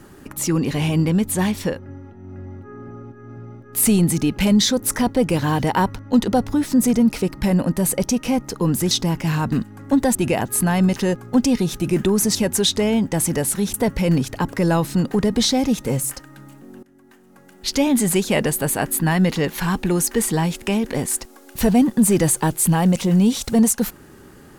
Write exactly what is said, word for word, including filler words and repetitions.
Ihre Hände mit Seife. Ziehen Sie die Pen-Schutzkappe gerade ab und überprüfen Sie den Quick-Pen und das Etikett, um Sichtstärke haben und das richtige Arzneimittel und die richtige Dosis sicherzustellen, dass Sie das Richter-Pen nicht abgelaufen oder beschädigt ist. Stellen Sie sicher, dass das Arzneimittel farblos bis leicht gelb ist. Verwenden Sie das Arzneimittel nicht, wenn es